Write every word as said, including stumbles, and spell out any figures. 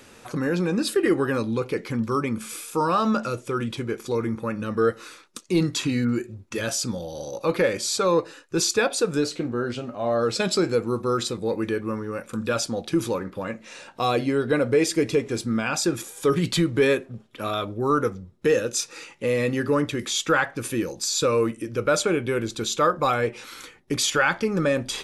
Ramirez, and in this video we're going to look at converting from a thirty-two bit floating point number into decimal. Okay, so the steps of this conversion are essentially the reverse of what we did when we went from decimal to floating point. Uh, you're going to basically take this massive thirty-two bit uh, word of bits and you're going to extract the fields. So the best way to do it is to start by extracting the